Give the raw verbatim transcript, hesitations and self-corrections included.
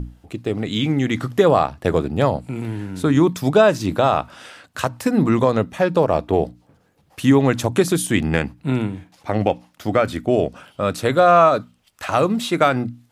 때문에 이익률이 극대화되거든요. 음. 그래서 이 두 가지가 같은 물건을 팔더라도 비용을 적게 쓸 수 있는 음. 방법 두 가지고 어, 제가 다음 시간